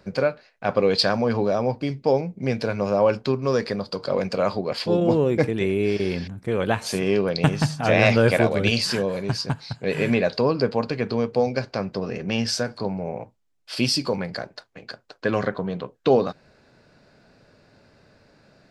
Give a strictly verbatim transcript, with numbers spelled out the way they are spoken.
entrar, aprovechábamos y jugábamos ping-pong mientras nos daba el turno de que nos tocaba entrar a jugar fútbol. Uy, qué lindo, qué golazo. Sí, buenísimo. Sí, Hablando es de que era fútbol. buenísimo, buenísimo. Eh, eh, mira, todo el deporte que tú me pongas, tanto de mesa como físico, me encanta, me encanta. Te lo recomiendo, todas.